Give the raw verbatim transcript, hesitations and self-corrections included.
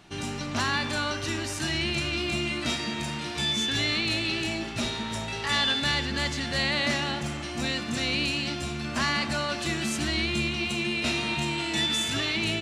I go to sleep, sleep, and imagine that you're there with me. I go to sleep, sleep.